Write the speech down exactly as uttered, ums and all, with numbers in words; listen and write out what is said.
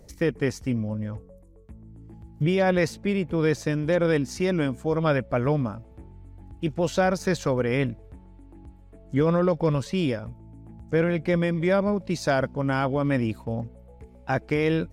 este testimonio. Vi al Espíritu descender del cielo en forma de paloma y posarse sobre él. Yo no lo conocía, pero el que me envió a bautizar con agua me dijo: aquel